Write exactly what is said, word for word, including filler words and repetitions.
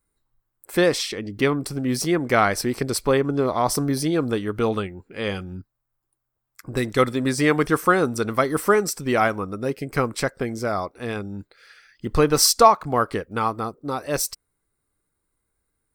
fish and you give them to the museum guy so he can display them in the awesome museum that you're building, and then go to the museum with your friends and invite your friends to the island and they can come check things out. And you play the stock market. Now, not, not S T